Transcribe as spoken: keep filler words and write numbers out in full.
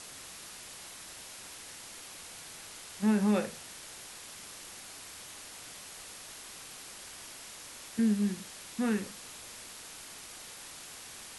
はいはい。うんうん。はい。